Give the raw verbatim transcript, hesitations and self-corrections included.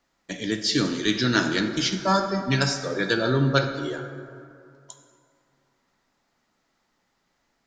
Elezioni regionali anticipate nella storia della Lombardia.